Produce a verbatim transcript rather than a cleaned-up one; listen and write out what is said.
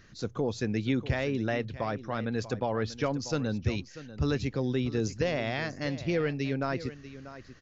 Of course, in the U K, led by Prime Minister Boris Johnson and the political leaders there, and here in the United States.